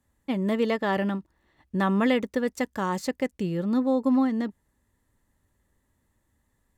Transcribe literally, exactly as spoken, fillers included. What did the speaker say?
എണ്ണവില കാരണം നമ്മൾ എടുത്തുവച്ച കാശൊക്കെ തീർന്നുപോകുമോ എന്ന